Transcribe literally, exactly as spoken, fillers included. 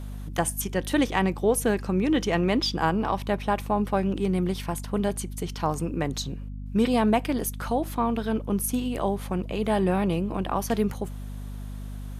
Das zieht natürlich eine große Community an Menschen an. Auf der Plattform folgen ihr nämlich fast hundertsiebzigtausend Menschen. Miriam Meckel ist Co-Founderin und C E O von Ada Learning und außerdem Prof